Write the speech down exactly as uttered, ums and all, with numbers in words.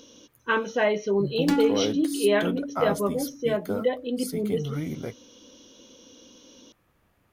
Am Saisonende stieg er mit der Borussia wieder in die Bundesliga.